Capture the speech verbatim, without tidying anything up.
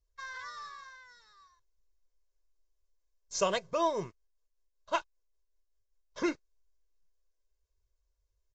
Sonic Boom! Ha! Hm.